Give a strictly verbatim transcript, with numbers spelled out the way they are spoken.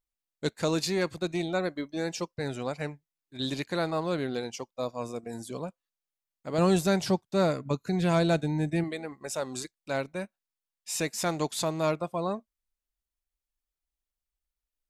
Ve kalıcı yapıda değiller ve birbirlerine çok benziyorlar. Hem lirikal anlamda da birbirlerine çok daha fazla benziyorlar. Ya ben o yüzden çok da bakınca hala dinlediğim benim mesela müziklerde seksen doksanlarda falan